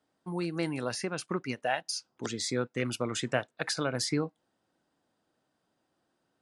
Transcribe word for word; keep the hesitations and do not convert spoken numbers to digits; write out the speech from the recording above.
El moviment i les seves propietats: posició, temps, velocitat, acceleració.